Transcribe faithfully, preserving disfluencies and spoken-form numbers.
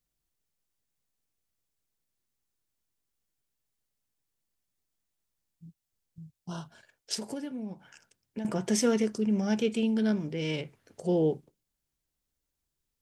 あ、そこでも、なんか私は逆にマーケティングなので、こう、